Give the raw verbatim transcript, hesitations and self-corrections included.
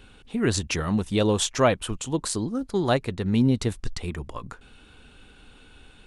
Here is a germ with yellow stripes which looks a little like a diminutive potato bug.